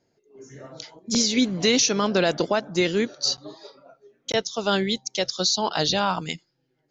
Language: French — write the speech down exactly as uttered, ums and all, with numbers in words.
dix-huit D chemin de la Droite des Rupts, quatre-vingt-huit, quatre cents à Gérardmer